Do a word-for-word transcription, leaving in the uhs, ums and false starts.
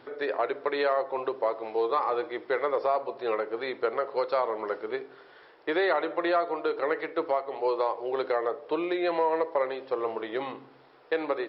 அடிப்படையாக கொண்டு பார்க்கும்போது தான் அதுக்கு இப்போ என்ன தசாபுத்தி நடக்குது, இப்போ என்ன கோச்சாரம் நடக்குது, இதை அடிப்படையாக கொண்டு கணக்கிட்டு பார்க்கும்போது தான் உங்களுக்கான துல்லியமான பலனை சொல்ல முடியும் என்பதை